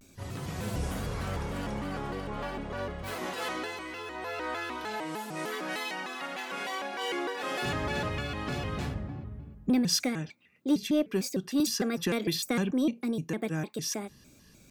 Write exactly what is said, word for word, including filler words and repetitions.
नमस्कार, लीजिए प्रस्तुत है समाचार विस्तार में अनीता बरार के साथ।